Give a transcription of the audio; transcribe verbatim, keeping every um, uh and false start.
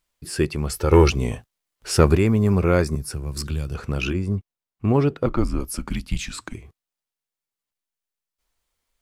с этим осторожнее. Со временем разница во взглядах на жизнь может оказаться критической.